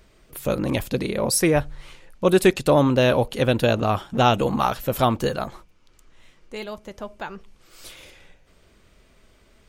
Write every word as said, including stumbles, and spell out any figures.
uppföljning efter det och se vad du tyckte om det och eventuella lärdomar för framtiden. Det låter toppen.